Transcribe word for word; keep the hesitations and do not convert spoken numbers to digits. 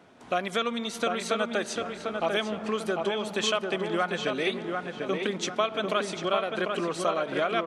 La nivelul Ministerului Sănătății avem un plus de două sute șapte milioane de lei, în principal pentru asigurarea drepturilor salariale,